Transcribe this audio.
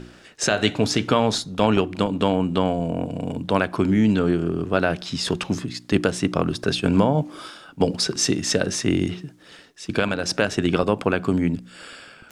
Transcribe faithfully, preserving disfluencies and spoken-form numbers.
Ça a des conséquences dans, dans, dans, dans, dans la commune euh, voilà, qui se retrouve dépassée par le stationnement. Bon, c'est, c'est, assez, c'est quand même un aspect assez dégradant pour la commune.